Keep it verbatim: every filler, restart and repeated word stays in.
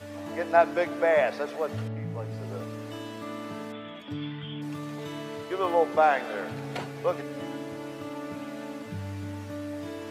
Getting that big bass, that's what he likes to do. Give it a little bang there. Look at